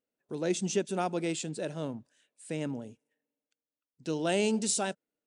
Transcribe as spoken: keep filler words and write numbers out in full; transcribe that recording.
Relationships and obligations at home, family. Delaying discipleship